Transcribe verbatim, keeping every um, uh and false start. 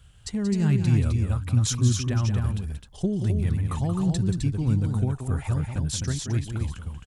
Terry ideated knocking Scrooge down with it, holding him and calling to the people in the court for help and a straight waistcoat.